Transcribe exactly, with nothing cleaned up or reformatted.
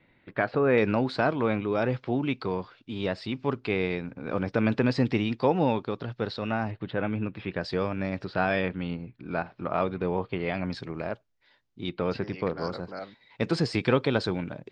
El caso de no usarlo en lugares públicos y así porque honestamente me sentiría incómodo que otras personas escucharan mis notificaciones, tú sabes, mi, la- los audios de voz que llegan a mi celular y todo ese Sí, tipo de claro, cosas. claro. Entonces sí, creo que la segunda.